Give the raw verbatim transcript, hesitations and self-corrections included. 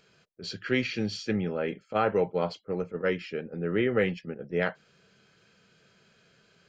The secretions stimulate fibroblast proliferation and the rearrangement of the axons.